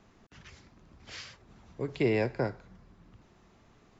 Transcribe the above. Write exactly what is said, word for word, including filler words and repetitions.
окей, а как?